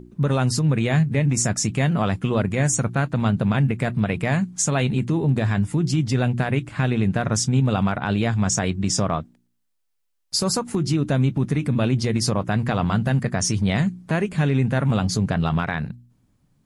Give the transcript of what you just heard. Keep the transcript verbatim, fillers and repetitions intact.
berlangsung meriah dan disaksikan oleh keluarga serta teman-teman dekat mereka. Selain itu, unggahan Fuji jelang Tarik Halilintar resmi melamar Aliyah Mas Said disorot. Sosok Fuji Utami Putri kembali jadi sorotan kala mantan kekasihnya, Tarik Halilintar melangsungkan lamaran.